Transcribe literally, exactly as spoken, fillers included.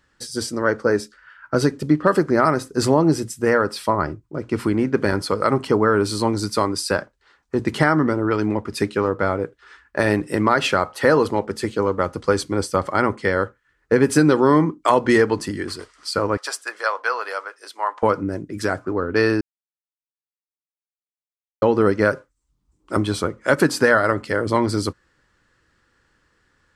Is this in the right place? I was like, to be perfectly honest, as long as it's there, it's fine. Like if we need the bandsaw, I don't care where it is, as long as it's on the set. The cameramen are really more particular about it. And in my shop, Taylor's more particular about the placement of stuff. I don't care. If it's in the room, I'll be able to use it. So like just the availability of it is more important than exactly where it is. The older I get, I'm just like, if it's there, I don't care. As long as there's a